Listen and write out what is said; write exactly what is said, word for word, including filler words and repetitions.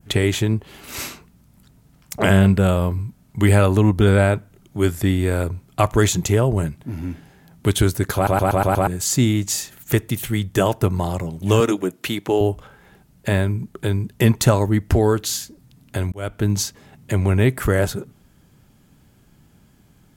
meditation. And um, we had a little bit of that with the uh, Operation Tailwind, mm-hmm. which was the cl- cl- cl- cl- Siege fifty-three Delta model, loaded with people and and intel reports and weapons. And when it crashed,